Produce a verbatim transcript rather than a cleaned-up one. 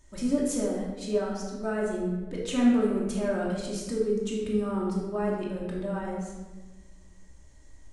"What is it, sir?" she asked, rising, but trembling with terror as she stood with drooping arms and widely opened eyes.